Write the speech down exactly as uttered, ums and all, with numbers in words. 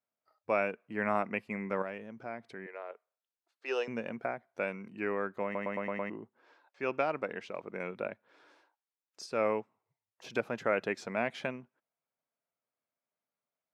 but you're not making the right impact, or you're not feeling the impact, then you're going to feel bad about yourself at the end of the day. So you should definitely try to take some action.